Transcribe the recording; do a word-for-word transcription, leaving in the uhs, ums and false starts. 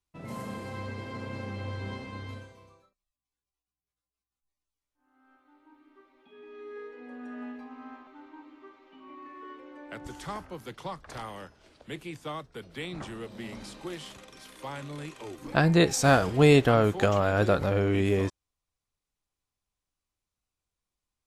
At the top of the clock tower, Mickey thought the danger of being squished was finally over. And it's that weirdo guy, I don't know who he is.